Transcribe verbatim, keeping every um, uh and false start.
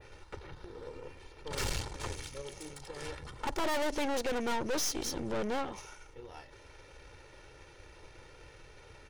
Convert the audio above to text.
I thought everything was gonna melt this season, but no. You're lying.